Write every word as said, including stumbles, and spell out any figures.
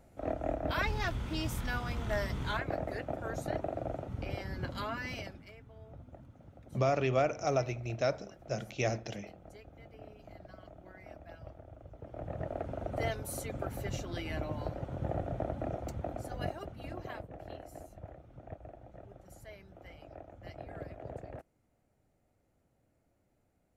I have peace knowing that I'm a good person and I am able to va arribar a la dignitat d'arquiatre. Dignity and not worry about them superficially at all. So I hope you have peace with the same thing that you're able to